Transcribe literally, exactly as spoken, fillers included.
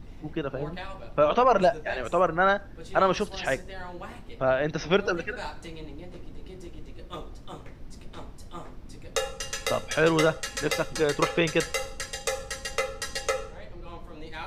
وكده فاهم. فيعتبر لا يعني يعتبر ان انا انا ما شفتش حاجه. فانت سافرت قبل كده؟ طب حلو ده، نفسك تروح فين كده؟